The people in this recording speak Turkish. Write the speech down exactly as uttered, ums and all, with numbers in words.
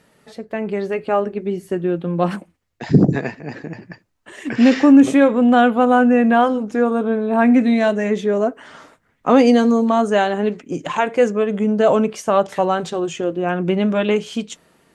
Gerçekten gerizekalı gibi hissediyordum bazen. Ne konuşuyor bunlar falan diye, ne anlatıyorlar, hani hangi dünyada yaşıyorlar. Ama inanılmaz yani, hani herkes böyle günde on iki saat falan çalışıyordu. Yani benim böyle hiç